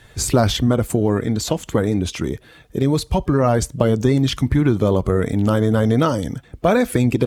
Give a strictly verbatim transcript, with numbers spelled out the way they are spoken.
slash metaphor in the software industry, and it was popularized by a Danish computer developer in nineteen ninety-nine. But I think it